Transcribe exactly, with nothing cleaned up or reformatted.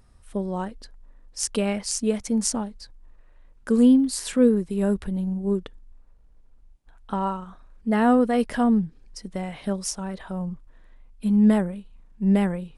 for light, scarce yet in sight, gleams through the opening wood. Ah, now they come to their hillside home, in merry, merry